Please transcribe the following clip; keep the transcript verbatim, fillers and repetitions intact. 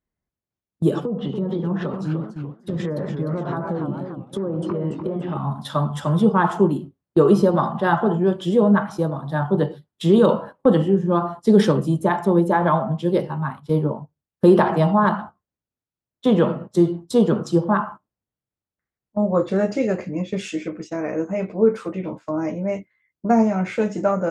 也会指定这种手机，就是比如说它可以做一些编程程程序化处理，有一些网站，或者是说只有哪些网站，或者只有，或者就是说这个手机家作为家长，我们只给他买这种可以打电话的这种这这种计划。哦，我觉得这个肯定是实施不下来的，他也不会出这种方案，因为那样涉及到的